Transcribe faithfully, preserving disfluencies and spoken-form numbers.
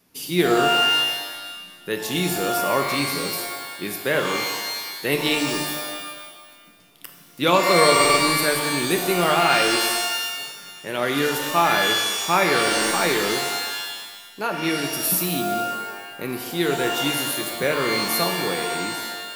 hear that Jesus, our Jesus, is better than the angels. The author of Hebrews has been lifting our eyes and our ears high, higher and higher, not merely to see and hear that Jesus is better in some ways,